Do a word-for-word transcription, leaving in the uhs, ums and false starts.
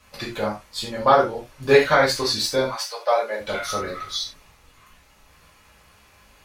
sin embargo, deja estos sistemas totalmente obsoletos.